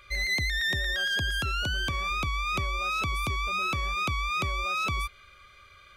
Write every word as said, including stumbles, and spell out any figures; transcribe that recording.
Relaxa, você tá mulher. Relaxa, você tá mulher. Relaxa, você...